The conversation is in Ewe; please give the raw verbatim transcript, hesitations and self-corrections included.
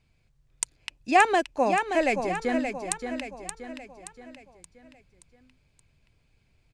Yame kɔ hele dzedzem.